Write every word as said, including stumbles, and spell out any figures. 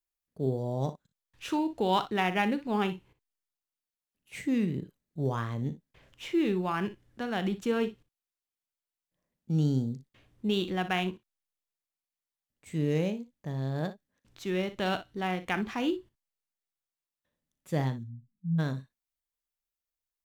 国 出国 là ra nước ngoài. 去玩 去玩 đó là đi chơi. 你 你 là bạn. 觉得 觉得 là cảm thấy. 怎么